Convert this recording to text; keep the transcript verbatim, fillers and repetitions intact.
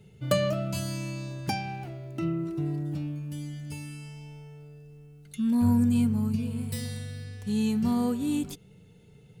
某年某月的某一天。